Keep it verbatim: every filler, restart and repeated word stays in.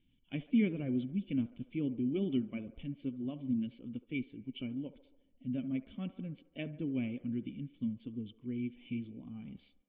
I fear that I was weak enough to feel bewildered by the pensive loveliness of the face at which I looked, and that my confidence ebbed away under the influence of those grave hazel eyes.